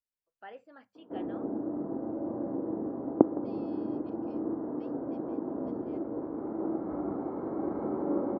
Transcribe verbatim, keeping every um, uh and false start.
Parece más chica, ¿no? Sí, es que veinte metros tendrían.